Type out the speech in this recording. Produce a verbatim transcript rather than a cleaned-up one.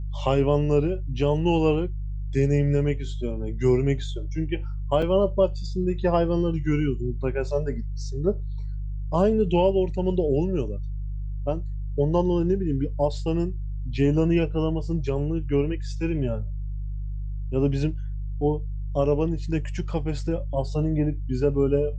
hayvanları canlı olarak deneyimlemek istiyorum, yani görmek istiyorum. Çünkü hayvanat bahçesindeki hayvanları görüyoruz. Mutlaka sen de gitmişsindir. Aynı doğal ortamında olmuyorlar. Ben ondan dolayı ne bileyim bir aslanın ceylanı yakalamasını canlı görmek isterim yani. Ya da bizim o arabanın içinde küçük kafeste aslanın gelip bize böyle